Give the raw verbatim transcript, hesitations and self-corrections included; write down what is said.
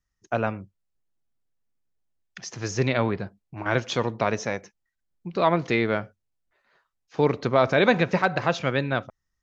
قلم. استفزني قوي ده وما عرفتش ارد عليه ساعتها. قمت عملت ايه بقى؟ فورت بقى، تقريبا كان في حد حاش ما بيننا.